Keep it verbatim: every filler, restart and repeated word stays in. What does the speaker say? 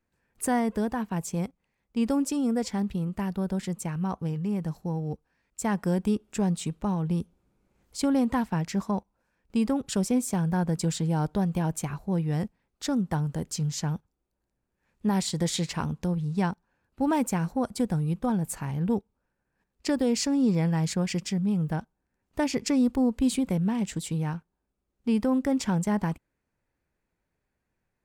在德大法前，李东经营的产品大多都是假冒伪劣的货物，价格低，赚取暴利。修炼大法之后，李东首先想到的就是要断掉假货源，正当的经商。那时的市场都一样，不卖假货就等于断了财路，这对生意人来说是致命的。但是这一步必须得迈出去呀。李东跟厂家打